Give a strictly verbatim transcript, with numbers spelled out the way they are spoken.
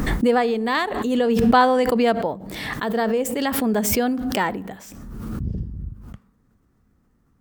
de Vallenar y el Obispado de Copiapó, a través de la Fundación Cáritas.